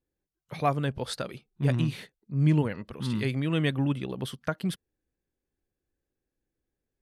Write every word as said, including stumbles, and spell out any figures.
hlavné postavy. Ja mm-hmm. ich milujem proste. Mm. Ja ich milujem jak ľudí, lebo sú takým